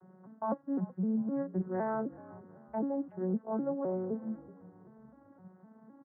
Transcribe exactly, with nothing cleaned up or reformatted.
Often feet near the ground, and they drink on the way.